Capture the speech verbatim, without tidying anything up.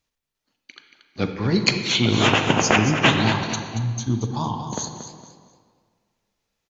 The brake fluid is leaking out onto the path.